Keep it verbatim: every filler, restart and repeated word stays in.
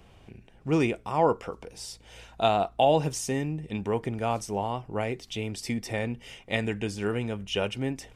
really our purpose. Uh, all have sinned and broken God's law, right? James two ten, and they're deserving of judgment.